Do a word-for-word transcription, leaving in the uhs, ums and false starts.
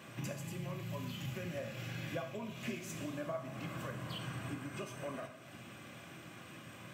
testimony on the same head. Their own case will never be different if you just understand.